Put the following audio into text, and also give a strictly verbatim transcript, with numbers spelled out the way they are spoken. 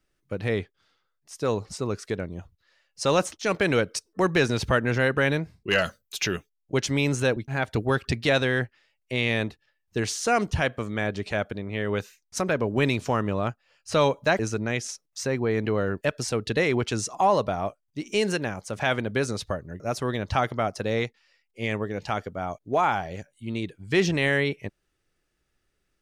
but hey, still still looks good on you. So let's jump into it. We're business partners, right, Brandon? We are. It's true. Which means that we have to work together, and there's some type of magic happening here with some type of winning formula. So that is a nice segue into our episode today, which is all about the ins and outs of having a business partner. That's what we're going to talk about today. And we're going to talk about why you need visionary and